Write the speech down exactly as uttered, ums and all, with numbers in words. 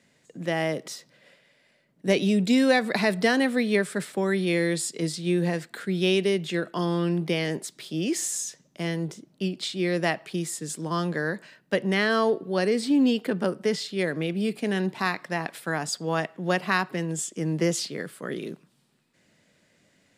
that that you do ever, have done every year for four years is you have created your own dance piece, and each year that piece is longer. But now, what is unique about this year? Maybe you can unpack that for us. What, what happens in this year for you?